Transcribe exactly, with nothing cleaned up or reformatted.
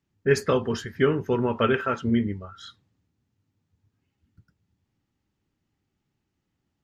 Esta oposición forma parejas mínimas.